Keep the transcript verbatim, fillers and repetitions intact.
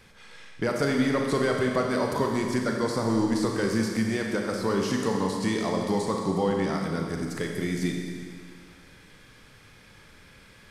Viacerí výrobcovia, prípadne obchodníci tak dosahujú vysoké zisky nie vďaka svojej šikovnosti, ale v dôsledku vojny a energetickej krízy.